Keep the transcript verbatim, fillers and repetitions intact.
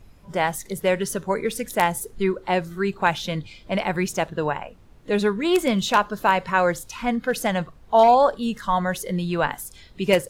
Desk is there to support your success through every question and every step of the way. There's a reason Shopify powers ten percent of all e-commerce in the U S because